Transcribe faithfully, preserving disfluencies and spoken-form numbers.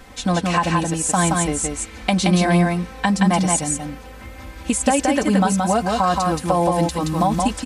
National Academies of Sciences, Engineering and Medicine. He stated that we must work hard to evolve into a multi